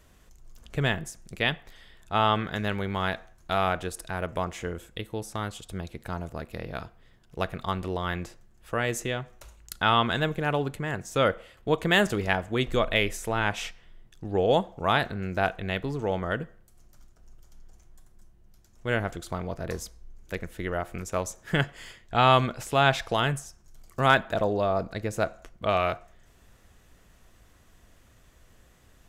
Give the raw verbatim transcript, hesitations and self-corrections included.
commands, okay? Um, and then we might uh, just add a bunch of equal signs just to make it kind of like a uh, like an underlined phrase here. Um, and then we can add all the commands. So what commands do we have? We got a slash raw, right? And that enables raw mode. We don't have to explain what that is. They can figure out for themselves. um, slash clients, right? That'll, uh, I guess that, uh,